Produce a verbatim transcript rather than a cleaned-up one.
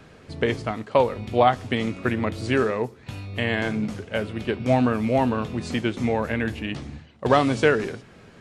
It's based on color, black being pretty much zero, and as we get warmer and warmer, we see there's more energy around this area.